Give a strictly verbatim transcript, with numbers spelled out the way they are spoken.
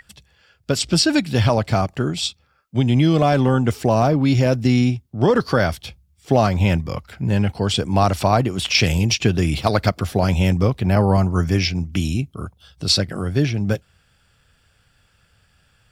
But specific to helicopters, when you and I learned to fly, we had the Rotorcraft Flying Handbook. And then, of course, it modified. It was changed to the Helicopter Flying Handbook. And now we're on revision B, or the second revision. But